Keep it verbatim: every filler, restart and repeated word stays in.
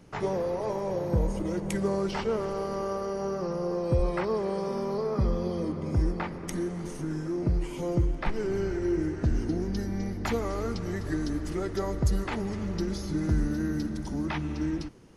لكن عشان يمكن في يوم حبيت ومن تاني جيت رجعت تقول نسيت كل